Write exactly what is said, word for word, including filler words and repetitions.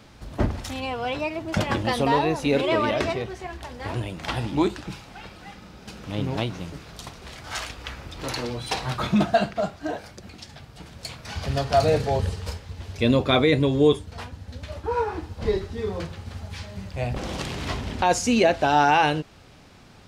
Mire, ahora ya le pusieron candado. Solo desierto. Mire, ahora ya le pusieron candado. No hay nadie. Uy. No hay no. nadie. Que no cabes vos. Que no cabes, no vos. Qué chivo. ¿Qué? Hacía tan.